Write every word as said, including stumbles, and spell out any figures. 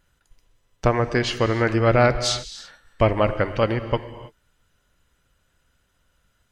Tanmateix foren alliberats per Marc Antoni poc